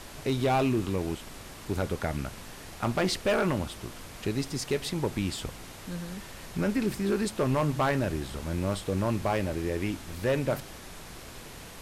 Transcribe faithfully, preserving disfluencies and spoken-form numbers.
ε, για άλλους λόγους που θα το κάμνα. Αν πάει πέραν όμως τούτο και δεις τη σκέψη από πίσω, mm-hmm. να αντιληφθείς ότι στο non-binary ζώμα, ενώ στο non-binary, δηλαδή δεν τα